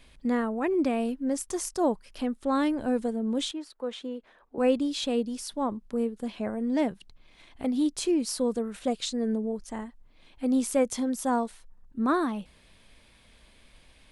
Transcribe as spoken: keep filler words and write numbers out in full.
Now one day, Mister Stork came flying over the mushy squishy, wady shady swamp where the heron lived, and he too saw the reflection in the water, and he said to himself, "My,